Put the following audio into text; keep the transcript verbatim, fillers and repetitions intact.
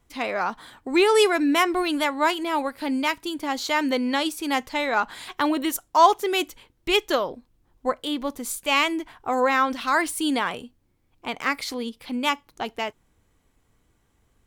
Torah, really remembering that right now we're connecting to Hashem, the Nosei HaTorah, and with this ultimate bittul, we're able to stand around Har Sinai and actually connect like that